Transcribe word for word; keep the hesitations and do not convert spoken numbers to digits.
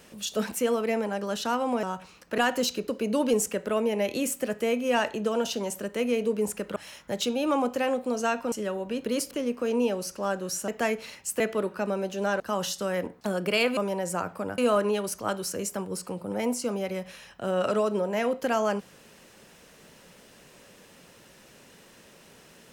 što cijelo vrijeme naglašavamo, je strateški stup i dubinske promjene i strategija i donošenje strategije i dubinske promjene. Znači mi imamo trenutno zakon nasilja u obitelji pristupitelji koji nije u skladu sa taj s preporukama međunarodnog kao što je uh, grevi promjene zakona. Nije u skladu sa Istanbulskom konvencijom jer je uh, rodno neutralan.